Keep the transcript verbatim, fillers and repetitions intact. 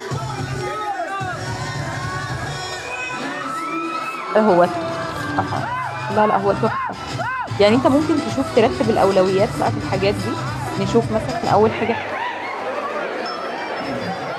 هو تحفة. لا لا هو تحفة. يعني انت ممكن تشوف ترتب الاولويات بقى في الحاجات دي. نشوف مثلا اول حاجة